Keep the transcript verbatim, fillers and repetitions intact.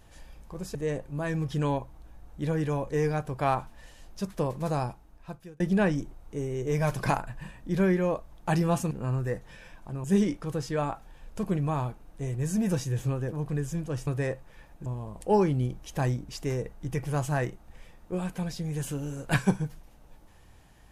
今年で前向きのいろいろ映画とか、ちょっとまだ発表できない、えー、映画とかいろいろありますので、あのぜひ今年は特にまあ、えー、ネズミ年ですので、僕ネズミ年なので大いに期待していてください。うわ楽しみです